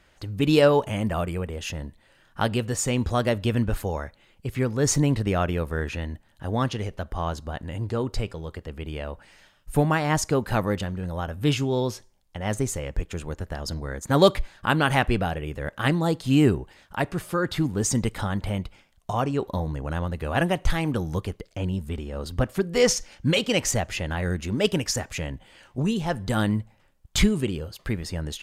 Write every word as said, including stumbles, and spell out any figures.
to video and audio edition. I'll give the same plug I've given before. If you're listening to the audio version, I want you to hit the pause button and go take a look at the video. For my Ask Go coverage, I'm doing a lot of visuals, and as they say, a picture's worth a thousand words. Now look, I'm not happy about it either. I'm like you. I prefer to listen to content audio only when I'm on the go. I don't got time to look at any videos, but for this, make an exception. I urge you, make an exception. We have done two videos previously on this